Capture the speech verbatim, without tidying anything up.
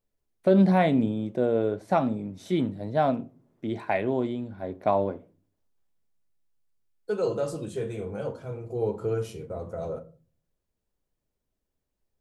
芬太尼的上瘾性很像比海洛因还高诶。这个我倒是不确定，我没有看过科学报告了。